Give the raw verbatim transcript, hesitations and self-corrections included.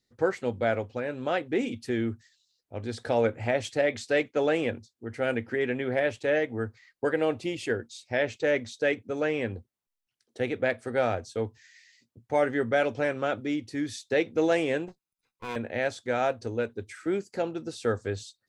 personal battle plan might be to, I'll just call it hashtag stake the land. We're trying to create a new hashtag. We're working on t-shirts, hashtag stake the land, take it back for God. So part of your battle plan might be to stake the land and ask God to let the truth come to the surface